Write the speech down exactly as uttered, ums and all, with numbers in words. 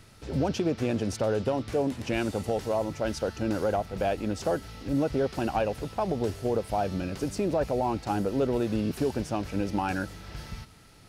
Once you get the engine started, don't don't jam it to full throttle and try and start tuning it right off the bat. You know, start and let the airplane idle for probably four to five minutes. It seems like a long time, but literally the fuel consumption is minor.